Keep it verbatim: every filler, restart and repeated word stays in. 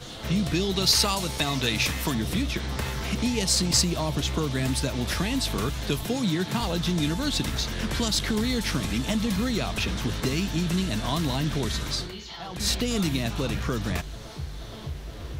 You build a solid foundation for your future. E S C C offers programs that will transfer to four-year college and universities, plus career training and degree options with day, evening, and online courses. Outstanding athletic program.